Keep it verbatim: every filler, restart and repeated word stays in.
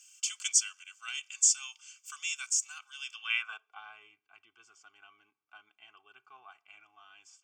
too conservative, right? And so for me, that's not really the way that I, I do business. I mean, I'm an, I'm analytical. I analyze